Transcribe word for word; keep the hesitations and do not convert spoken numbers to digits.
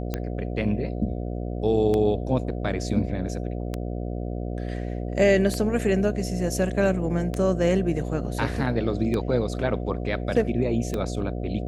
o sea, que pretende, o cómo te pareció en general esa película? Eh, nos estamos refiriendo a que si se acerca al argumento del videojuego, ¿cierto? Ajá, de los videojuegos, claro, porque a partir sí. de ahí se basó la película.